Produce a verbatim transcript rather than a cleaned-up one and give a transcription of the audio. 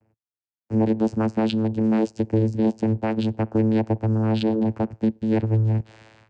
Наряду с массажем и гимнастикой известен также такой метод омоложения, как тейпирование.